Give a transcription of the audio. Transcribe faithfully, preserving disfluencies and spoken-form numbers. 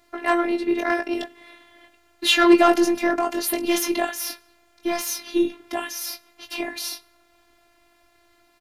Now I need to be happy. Surely God doesn't care about this thing. Yes, he does. Yes, he does. He cares.